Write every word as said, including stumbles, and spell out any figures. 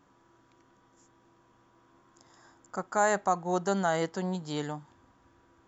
какая погода на эту неделю